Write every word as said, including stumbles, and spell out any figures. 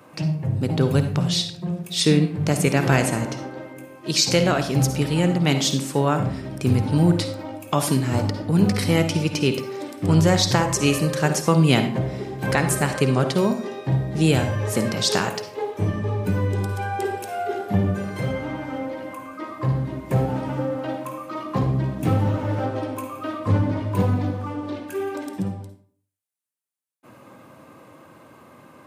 mit Dorit Bosch. Schön, dass ihr dabei seid. Ich stelle euch inspirierende Menschen vor, die mit Mut, Offenheit und Kreativität unser Staatswesen transformieren. Ganz nach dem Motto: Wir sind der Staat.